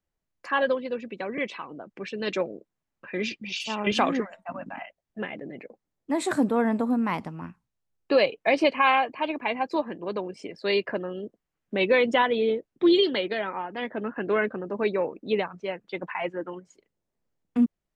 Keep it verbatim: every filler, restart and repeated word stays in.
他的东西都是比较日常的，不是那种很很少数人才会买买的那种。那是很多人都会买的吗？对，而且他他这个牌他做很多东西，所以可能每个人家里不一定每个人啊，但是可能很多人可能都会有一两件这个牌子的东西。嗯，